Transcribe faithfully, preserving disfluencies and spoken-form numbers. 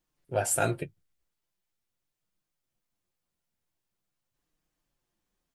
Bastante.